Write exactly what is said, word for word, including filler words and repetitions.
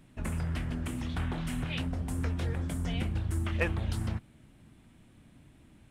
Hey, say it. It's